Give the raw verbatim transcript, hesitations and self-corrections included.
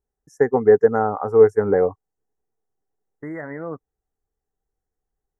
se convierten a, a su versión Lego. Sí, a mí me